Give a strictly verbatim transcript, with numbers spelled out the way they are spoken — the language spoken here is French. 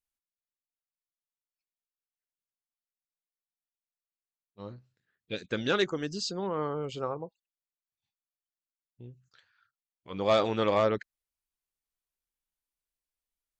Ouais. T'a- T'aimes bien les comédies sinon, euh, généralement? Hmm. On aura, on aura